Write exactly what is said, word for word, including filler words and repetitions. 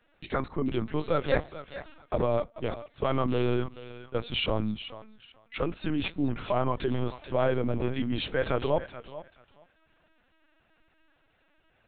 ich ganz cool mit dem Plus-Effekt, aber ja, zweimal Mill, das ist schon, schon ziemlich gut, vor allem auch der Minus zwei, wenn man den irgendwie später droppt.